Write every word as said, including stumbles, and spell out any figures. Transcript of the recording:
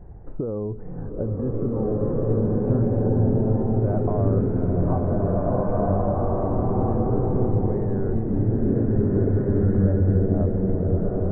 So additional insertions that are popular where